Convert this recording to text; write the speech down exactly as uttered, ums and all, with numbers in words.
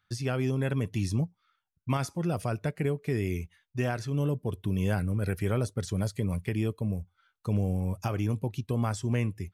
sí ha habido un hermetismo, más por la falta creo que de, de darse uno la oportunidad, ¿no? Me refiero a las personas que no han querido como, como abrir un poquito más su mente.